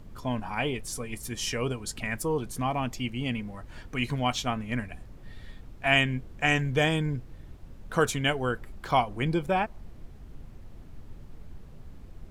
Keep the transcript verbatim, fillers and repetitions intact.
Clone High. It's like it's this show that was canceled. It's not on T V anymore, but you can watch it on the internet. And and then Cartoon Network caught wind of that